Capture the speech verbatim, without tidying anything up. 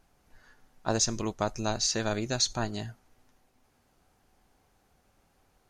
Ha desenvolupat la seva vida a Espanya.